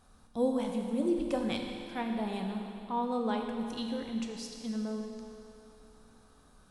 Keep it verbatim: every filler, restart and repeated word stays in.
"Oh, have you really begun it?" cried Diana, all alight with eager interest in a moment.